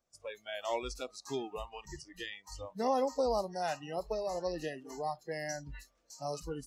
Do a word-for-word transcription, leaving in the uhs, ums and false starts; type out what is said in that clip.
play Madden. All this stuff is cool, but I want to get to the game. So no, I don't play a lot of Madden. You know, I play a lot of other games. You know, Rock Band. That was pretty